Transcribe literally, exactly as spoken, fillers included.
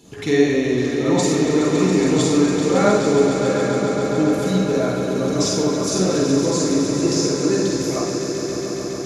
Perché la nostra cultura politica, il nostro elettorato eh, confida nella trasformazione delle cose che in tedesco